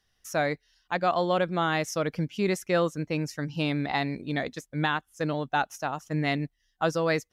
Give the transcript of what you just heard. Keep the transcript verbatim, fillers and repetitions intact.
So I got a lot of my sort of computer skills and things from him, and, you know, just the maths and all of that stuff. And then I was always